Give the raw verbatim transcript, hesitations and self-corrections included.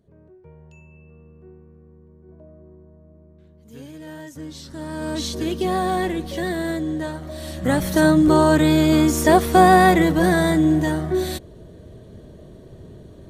دل از عشقش دگر کندم، رفتم بار سفر بندم.